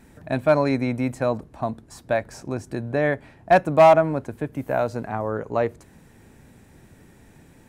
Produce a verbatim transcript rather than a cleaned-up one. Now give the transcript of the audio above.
And finally, the detailed pump specs listed there at the bottom with the fifty thousand hour lifetime.